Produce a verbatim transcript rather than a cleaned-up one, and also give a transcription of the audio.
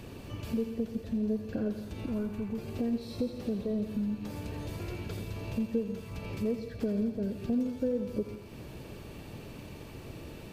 দেখতেছি আমাদের কাজ অলরেডি শেষ পর্যায়ে, এখন কিন্তু রেস্ট করেনি, কারণ অন্য করে